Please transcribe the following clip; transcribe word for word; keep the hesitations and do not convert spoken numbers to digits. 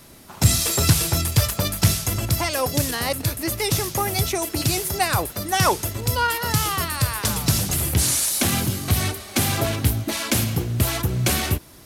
Hello, good night. The Station Point show begins now. Now! Now!